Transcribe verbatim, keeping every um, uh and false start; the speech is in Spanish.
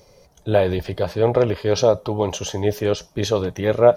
La edificación religiosa tuvo en sus inicios piso de tierra